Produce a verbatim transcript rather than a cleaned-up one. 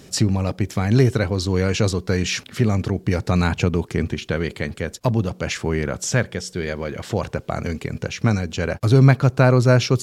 Cium Alapítvány létrehozója, és azóta is filantrópia tanácsadóként is tevékenykedsz. A Budapest folyóirat szerkesztője vagy, a Fortepán önkéntes menedzsere. Az önmeghatározásod